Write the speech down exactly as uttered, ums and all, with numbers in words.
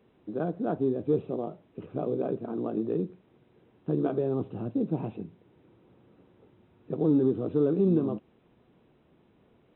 لكن إذا تيسر إخفاء ذلك عن والديك تجمع بين المصلحتين فحسن. يقول النبي صلى الله عليه وسلم إنما